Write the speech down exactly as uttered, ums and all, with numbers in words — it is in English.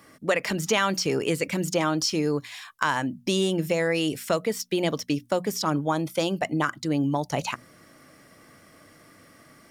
what it comes down to is it comes down to um, being very focused, being able to be focused on one thing, but not doing multitasking.